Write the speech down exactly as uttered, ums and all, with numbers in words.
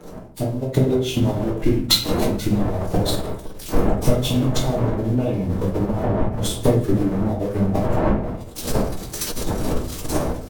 Occasional repeat continual voice. Touching the time of the name of the man who spoke of you now in my